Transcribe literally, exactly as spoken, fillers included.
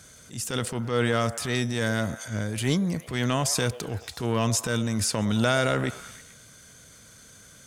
Istället för att börja tredje ring på gymnasiet och tog anställning som lärare.